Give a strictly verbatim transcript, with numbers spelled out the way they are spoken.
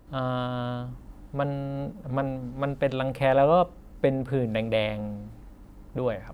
อ่ามันมันมันเป็นรังแคแล้วก็เป็นผื่นแดงๆด้วยครับ